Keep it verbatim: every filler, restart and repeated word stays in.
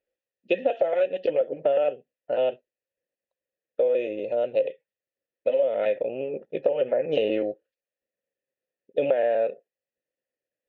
Chính xác thôi, nói chung là cũng hên, hên. Tôi thì hên thiệt. Đúng rồi, cũng yếu tố may mắn nhiều. Nhưng mà